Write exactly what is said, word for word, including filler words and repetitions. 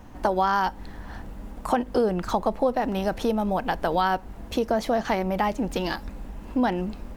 แต่ว่าคนอื่นเขาก็พูดแบบนี้กับพี่มาหมดอะแต่ว่าพี่ก็ช่วยใครไม่ได้จริงๆอะเหมือน